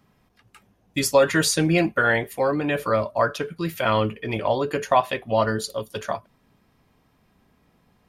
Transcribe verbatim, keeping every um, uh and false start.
These larger symbiont-bearing foraminifera are typically found in the oligotrophic waters of the tropics.